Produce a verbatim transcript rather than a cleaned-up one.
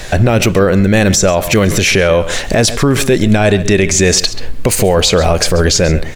Nigel Burton, the man himself, joins the show as proof that United did exist before Sir Alex Ferguson.